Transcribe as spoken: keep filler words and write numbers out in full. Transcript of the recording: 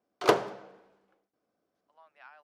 along the island.